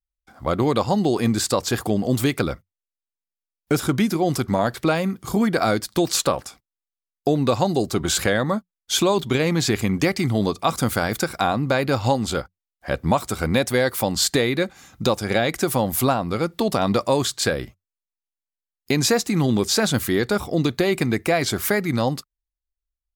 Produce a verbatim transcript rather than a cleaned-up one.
waardoor de handel in de stad zich kon ontwikkelen. Het gebied rond het Marktplein groeide uit tot stad. Om de handel te beschermen, sloot Bremen zich in dertienhonderdachtenvijftig aan bij de Hanze, het machtige netwerk van steden dat reikte van Vlaanderen tot aan de Oostzee. In zestienhonderdzesenveertig ondertekende keizer Ferdinand